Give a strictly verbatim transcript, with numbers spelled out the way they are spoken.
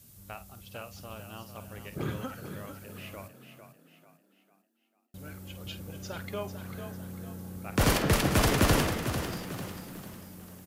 I'm just outside now, so I'll probably get killed or else get shot. Attack up! Back up.